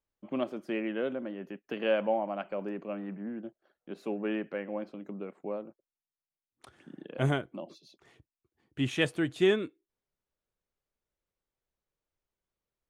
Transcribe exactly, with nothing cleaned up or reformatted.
beaucoup dans cette série-là, là, mais il a été très bon avant d'accorder les premiers buts. Là. Il a sauvé les Pingouins sur une couple de fois. Là. Puis, euh, uh-huh. Non, c'est ça. Puis Shesterkin,